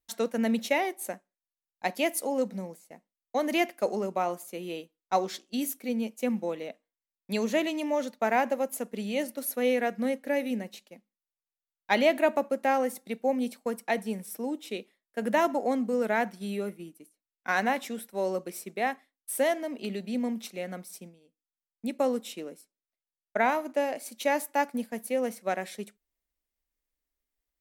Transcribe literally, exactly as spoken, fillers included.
что-то намечается?» Отец улыбнулся. Он редко улыбался ей, а уж искренне тем более. Неужели не может порадоваться приезду своей родной кровиночки? Аллегра попыталась припомнить хоть один случай, когда бы он был рад ее видеть, а она чувствовала бы себя ценным и любимым членом семьи. Не получилось. Правда, сейчас так не хотелось ворошить